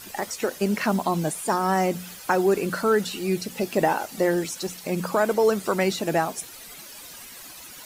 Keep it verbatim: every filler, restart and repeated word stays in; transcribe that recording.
extra income on the side, I would encourage you to pick it up. There's just incredible information about